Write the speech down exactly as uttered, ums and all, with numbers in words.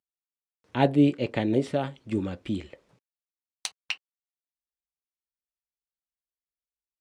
Adhi e kanisa Jumapil.